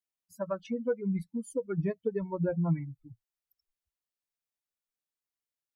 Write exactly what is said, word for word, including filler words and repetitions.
è stata al centro di un discusso progetto di ammodernamento.